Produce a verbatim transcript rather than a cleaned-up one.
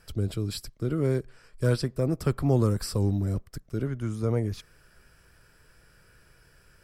tutmaya çalıştıkları ve gerçekten de takım olarak savunma yaptıkları bir düzleme geç.